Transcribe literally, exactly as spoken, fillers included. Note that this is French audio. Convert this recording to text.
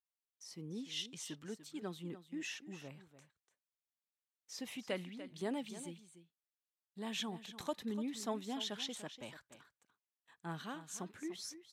se niche et se blottit dans une huche ouverte. Ce fut à lui, bien avisé. La jante trotte-menu s'en vient chercher sa perte. Un rat, sans plus,